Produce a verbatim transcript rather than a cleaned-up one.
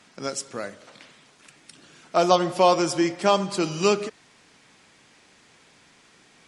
Let's pray. Our loving Father, as we come to look